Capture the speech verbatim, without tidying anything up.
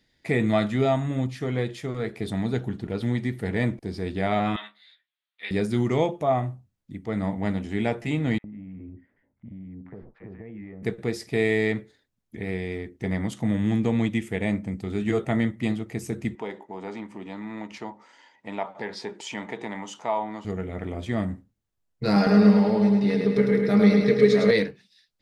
que no ayuda mucho el hecho de que somos de culturas muy diferentes. Ella, ella es de Europa y bueno, bueno, yo soy latino y, y, y, pues es evidente pues que eh, tenemos como un mundo muy diferente. Entonces yo también pienso que este tipo de cosas influyen mucho en la percepción que tenemos cada uno sobre la relación. Claro, no, entiendo perfectamente. Pues a ver.